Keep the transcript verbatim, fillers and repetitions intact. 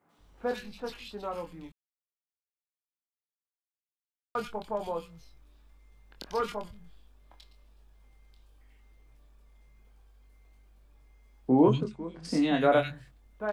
Fergie, co ci ty narobił? Dzwoń po pomoc. Dzwoń po... Curto, curto. Sim, agora...